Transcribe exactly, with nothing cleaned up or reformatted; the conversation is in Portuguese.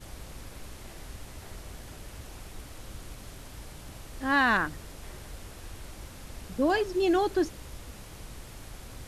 Ah, dois minutos.